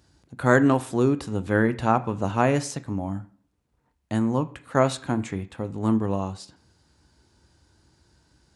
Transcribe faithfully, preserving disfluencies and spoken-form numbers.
The cardinal flew to the very top of the highest sycamore and looked across country toward the Limberlost.